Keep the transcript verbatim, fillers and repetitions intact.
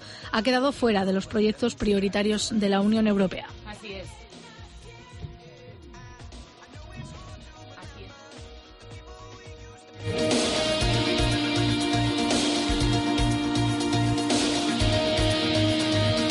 ha quedado fuera de los proyectos prioritarios de la Unión Europea. Así es. Así es.